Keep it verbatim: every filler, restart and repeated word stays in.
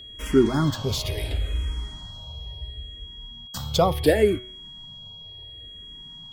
throughout history. Tough day.